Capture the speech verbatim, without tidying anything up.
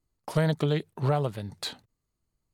Clinically relevant.